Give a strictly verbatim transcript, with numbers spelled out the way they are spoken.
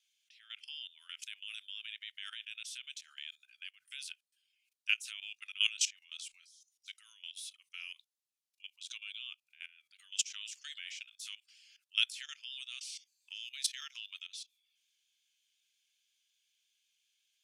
here at home, or if they wanted mommy to be buried in a cemetery, and, and they would visit. That's how open and honest she was with the girls about what was going on, and the girls chose cremation, and so Len's here at home with us, always here at home with us.